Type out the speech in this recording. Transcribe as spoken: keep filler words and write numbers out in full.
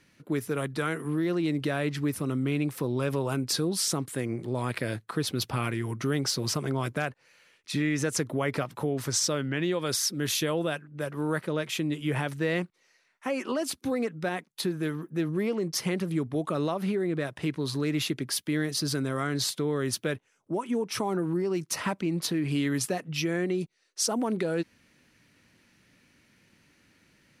with that I don't really engage with on a meaningful level until something like a Christmas party or drinks or something like that. Geez, that's a wake-up call for so many of us, Michelle, that that recollection that you have there. Hey, let's bring it back to the the real intent of your book. I love hearing about people's leadership experiences and their own stories, but what you're trying to really tap into here is that journey. Someone goes,